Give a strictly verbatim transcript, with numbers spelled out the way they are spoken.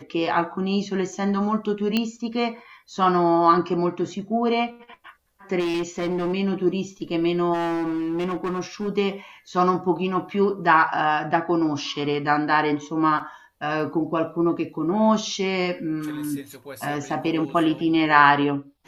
perché alcune isole, essendo molto turistiche, sono anche molto sicure, altre, essendo meno turistiche, meno, meno conosciute, sono un pochino più da, eh, da conoscere, da andare insomma eh, con qualcuno che conosce, Cioè, nel mh, senso può essere eh, sapere un po' pericoloso. l'itinerario.